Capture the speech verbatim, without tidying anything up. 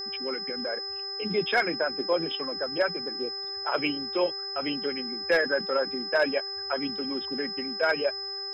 ci vuole più andare. In dieci anni tante cose sono cambiate perché ha vinto, ha vinto in Inghilterra, ha tornato in Italia, ha vinto due scudetti in Italia,